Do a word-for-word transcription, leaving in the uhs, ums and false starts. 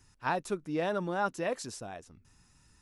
I took the animal out to exercise him.